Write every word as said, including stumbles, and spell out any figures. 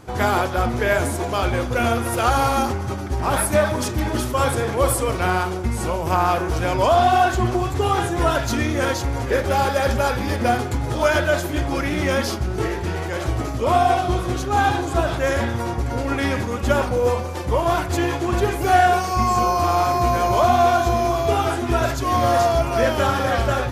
Cada peça uma lembrança, acervos que nos fazem emocionar. São raros relógios, botões e latinhas, medalhas da lida, moedas, figurinhas, relíquias de todos os lados até um livro de amor com artigo de fé. São raros relógios, botões e latinhas, medalhas da lida.